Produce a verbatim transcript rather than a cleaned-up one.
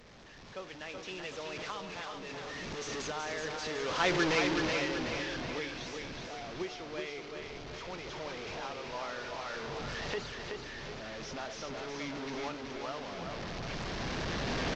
COVID nineteen has only compounded this desire to hibernate and wish, uh, wish away twenty twenty out of our, our history. Uh, it's not something we, we want to dwell on.